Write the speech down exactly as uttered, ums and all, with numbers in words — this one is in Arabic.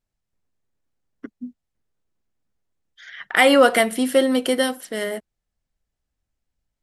ايوه كان في فيلم كده في.